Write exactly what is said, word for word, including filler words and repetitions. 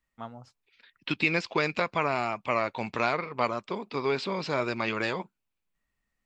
Vamos. ¿Tú tienes cuenta para, para comprar barato todo eso? O sea, de mayoreo.